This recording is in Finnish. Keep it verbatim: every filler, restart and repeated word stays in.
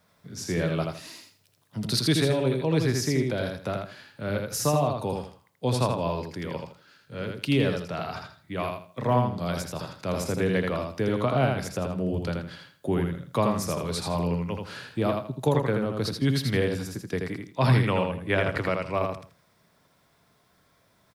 siellä. Mutta siis kyse oli, oli siis siitä, että saako osavaltio kieltää ja rangaista tällaista delegaattia, joka äänestää muuten kuin kansa olisi halunnut. Ja korkein oikeus yksimielisesti teki ainoan järkevän ratkaisun.